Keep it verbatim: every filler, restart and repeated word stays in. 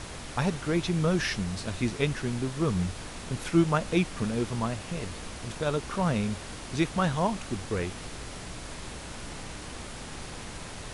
I had great emotions at his entering the room, and threw my apron over my head, and fell a-crying, as if my heart would break.